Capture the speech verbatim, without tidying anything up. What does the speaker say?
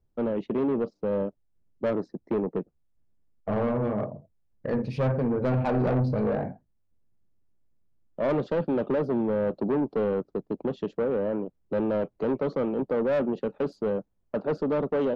انا عشريني بس آه، ظهري ستين وكده. اه، انت شايف ان ده الحل الامثل يعني؟ اه انا شايف انك لازم آه، تقوم ت- ت- تتمشى شويه يعني، لانك انت اصلا انت قاعد مش هتحس، هتحس ظهرك وجع